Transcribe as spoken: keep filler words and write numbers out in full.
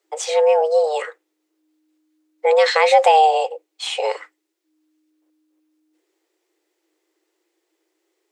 那其实没有意义啊，人家还是得学。